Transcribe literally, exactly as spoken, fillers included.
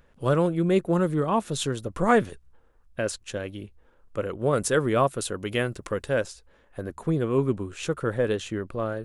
"Why don't you make one of your officers the private?" asked Shaggy. But at once every officer began to protest, and the Queen of Oogaboo shook her head as she replied,